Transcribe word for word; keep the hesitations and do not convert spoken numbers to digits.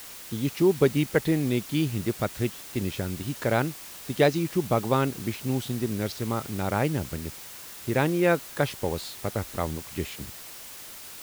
یہِ چھُ بدی پٮ۪ٹھ نیکی ہٕنٛدِ فتحٕچ تہِ نشاندہی کران تِکیازِ یہِ چھُ بھگوان وشنو سٕنٛدِ نرسمہا نارائنا بٔنِتھ ہرانیاکشپوَس فتح تراونُک جشن۔